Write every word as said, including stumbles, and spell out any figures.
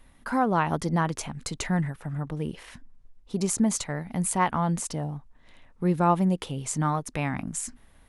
Carlyle did not attempt to turn her from her belief. He dismissed her and sat on still, revolving the case in all its bearings.